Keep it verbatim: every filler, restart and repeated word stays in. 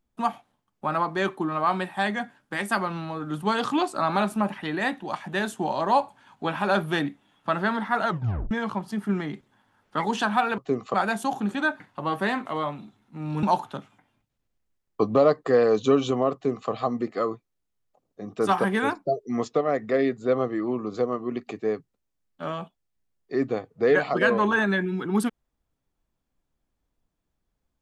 اسمعهم وانا باكل وانا بعمل حاجه، بحيث قبل ما الاسبوع يخلص انا عمال اسمع تحليلات واحداث واراء، والحلقه في بالي، فانا فاهم الحلقه ب مية وخمسين في المية، فاخش على الحلقه اللي تنفع. بعدها سخن كده ابقى فاهم، ابقى من اكتر. خد بالك آه، جورج مارتن فرحان بيك قوي. انت انت صح كده؟ مست- مستمع الجيد زي ما بيقولوا، زي ما بيقول الكتاب. اه ايه ده ده ايه بجد بجد الحلاوه والله، دي؟ يعني الم- الموسم